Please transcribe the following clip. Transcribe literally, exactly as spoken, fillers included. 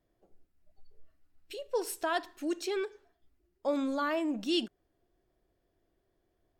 People start putting online gigs.